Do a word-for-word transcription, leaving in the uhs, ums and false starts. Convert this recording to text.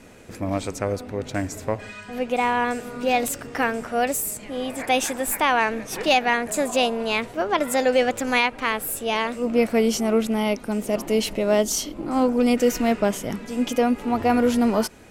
Na nasze całe społeczeństwo. Wygrałam w Bielsku konkurs i tutaj się dostałam. Śpiewam codziennie, bo bardzo lubię, bo to moja pasja. Lubię chodzić na różne koncerty, śpiewać. No ogólnie to jest moja pasja. Dzięki temu pomagam różnym osobom.